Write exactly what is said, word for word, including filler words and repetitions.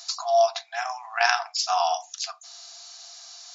scored no rounds of the